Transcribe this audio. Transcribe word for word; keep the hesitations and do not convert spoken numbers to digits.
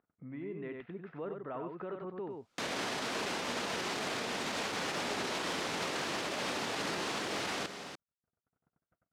मी Netflix वर browse करत होतो.